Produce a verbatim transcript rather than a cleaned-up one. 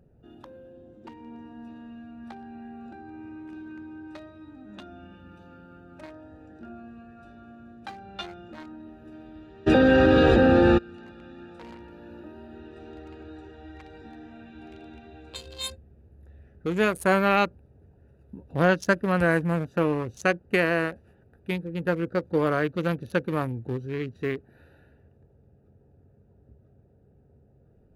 それではさよなら。おはやつさっきまで会いましょう。さっき、課金課金食べるかっこ笑い、一個だけさっきまんごじゅういち。